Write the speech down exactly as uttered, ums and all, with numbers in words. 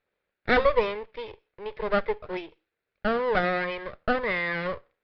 Alle venti mi trovate qui, online, on air,